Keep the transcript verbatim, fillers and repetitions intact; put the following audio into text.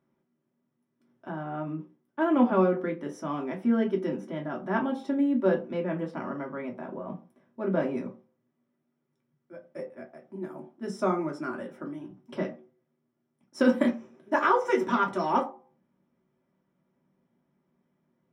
Um, I don't know how I would rate this song. I feel like it didn't stand out that much to me, but maybe I'm just not remembering it that well. What about you? Uh, uh, no, this song was not it for me. Okay. So then... The outfits popped off.